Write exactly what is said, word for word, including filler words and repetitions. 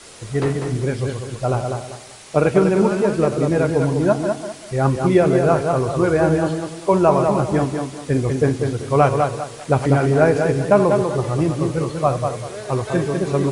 requiere ingresos hospitalarios. La región de Murcia es la primera comunidad que amplía la edad hasta los nueve años con la vacunación en los centros escolares. La finalidad es evitar los desplazamientos de los padres a los centros de salud